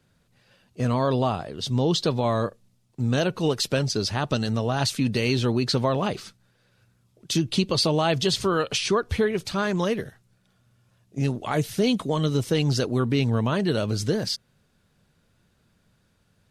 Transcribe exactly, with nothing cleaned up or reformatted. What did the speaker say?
in our lives, most of our medical expenses happen in the last few days or weeks of our life to keep us alive just for a short period of time later. You know, I think one of the things that we're being reminded of is this.